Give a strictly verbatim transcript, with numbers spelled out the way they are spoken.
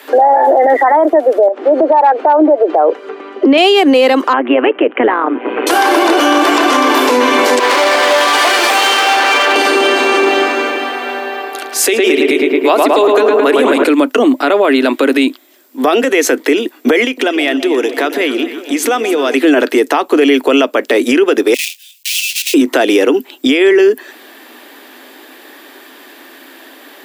நேயர் நேரம் ஆகியவை கேட்கலாம். மற்றும் அறவாழிலம் பருதி. வங்கதேசத்தில் வெள்ளிக்கிழமை அன்று ஒரு கஃபேயில் இஸ்லாமியவாதிகள் நடத்திய தாக்குதலில் கொல்லப்பட்ட இருபது பேர் இத்தாலியரும் ஏழு